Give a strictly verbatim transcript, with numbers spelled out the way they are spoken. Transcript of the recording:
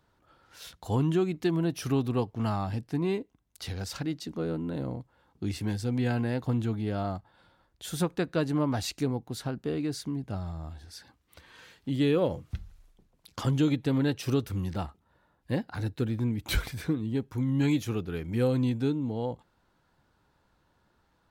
건조기 때문에 줄어들었구나 했더니 제가 살이 찐 거였네요. 의심해서 미안해 건조기야. 추석 때까지만 맛있게 먹고 살 빼야겠습니다 하셨어요. 이게요 건조기 때문에 줄어듭니다. 예? 아랫도리든 윗도리든 이게 분명히 줄어들어요. 면이든 뭐